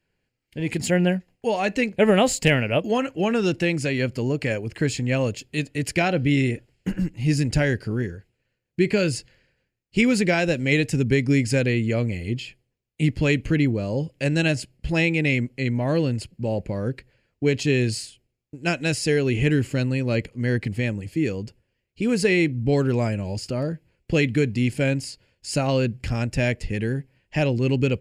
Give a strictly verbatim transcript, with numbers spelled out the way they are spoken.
Any concern there? Well, I think everyone else is tearing it up. One one of the things that you have to look at with Christian Yelich, it, it's got to be his entire career, because he was a guy that made it to the big leagues at a young age. He played pretty well, and then as playing in a a Marlins ballpark, which is not necessarily hitter friendly like American Family Field, he was a borderline all-star. Played good defense, solid contact hitter, had a little bit of